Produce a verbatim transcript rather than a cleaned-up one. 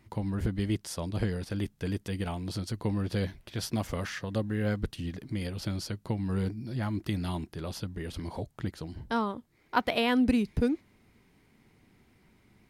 kommer du förbi Vitsan, då höjer det sig lite, lite grann. Och sen så kommer du till Kristnafors och då blir det betydligt mer. Och sen så kommer du jämt in i Antilla, så blir det som en chock liksom. Ja, att det är en brytpunkt.